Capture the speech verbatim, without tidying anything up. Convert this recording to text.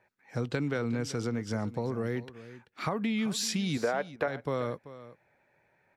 health and wellness as an example, right? How do you see that type of